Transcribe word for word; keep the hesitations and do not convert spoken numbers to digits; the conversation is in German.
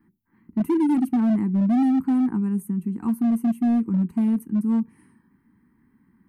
Natürlich hätte ich mir auch ein Airbnb nehmen können, aber das ist natürlich auch so ein bisschen schwierig und Hotels und so.